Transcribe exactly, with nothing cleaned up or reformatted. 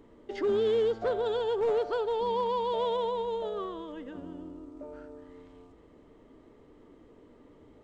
Чувства узнаешь.